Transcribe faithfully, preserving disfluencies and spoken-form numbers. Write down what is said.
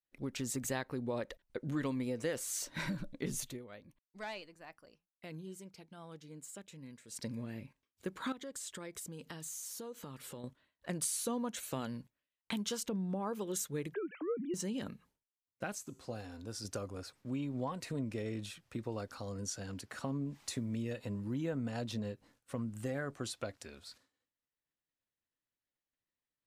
which is exactly what Riddle Me a This is doing. Right, exactly. And using technology in such an interesting way. The project strikes me as so thoughtful and so much fun and just a marvelous way to go to a museum. That's the plan. This is Douglas. We want to engage people like Colin and Sam to come to M I A and reimagine it from their perspectives.